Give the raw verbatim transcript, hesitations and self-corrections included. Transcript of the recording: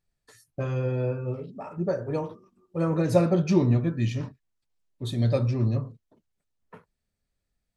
Eh, ma dipende, vogliamo, vogliamo organizzare per giugno, che dici? Così, metà giugno?